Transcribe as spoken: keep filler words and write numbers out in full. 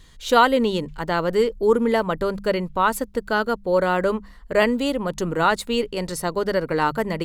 ஷாலினியின் அதாவது ஊர்மிளா மடோண்ட்கரின் பாசத்துக்காக போராடும் ரன்வீர் மற்றும் ராஜ்வீர் என்ற சகோதரர்களாக நடிக்கின்றனர்.